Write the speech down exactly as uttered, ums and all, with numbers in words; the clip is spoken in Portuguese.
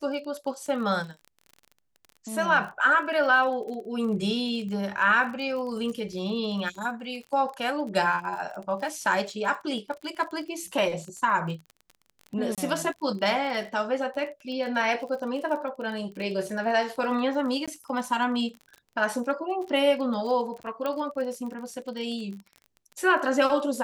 currículos por semana? Sei hum. lá, abre lá o, o, o Indeed, abre o LinkedIn, abre qualquer lugar, qualquer site e aplica, aplica, aplica e esquece, sabe? Hum. Se você puder, talvez até cria. Na época eu também estava procurando emprego, assim, na verdade foram minhas amigas que começaram a me falar assim, procura um emprego novo, procura alguma coisa assim para você poder ir, sei lá, trazer outros